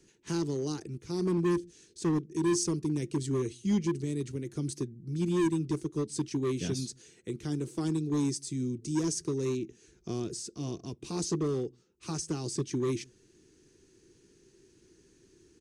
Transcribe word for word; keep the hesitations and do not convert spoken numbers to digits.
have a lot in common with. So it, it is something that gives you a huge advantage when it comes to mediating difficult situations yes. and kind of finding ways to de-escalate uh, a, a possible hostile situation.